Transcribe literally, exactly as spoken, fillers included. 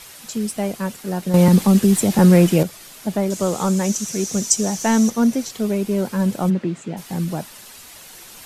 Tuesday at eleven a m on B C F M Radio. Available on ninety-three point two F M, on digital radio and on the B C F M web.